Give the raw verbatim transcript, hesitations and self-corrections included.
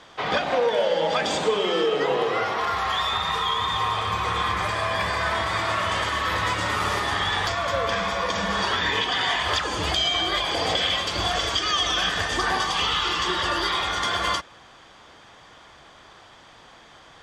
Pepperell High School.